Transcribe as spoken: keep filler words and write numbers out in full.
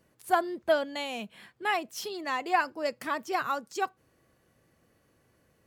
真的呢，那会醒来了，规个骹只后足